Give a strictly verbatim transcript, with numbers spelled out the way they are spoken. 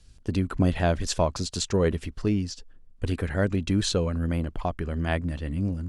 The Duke might have his foxes destroyed if he pleased, but he could hardly do so and remain a popular magnate in England.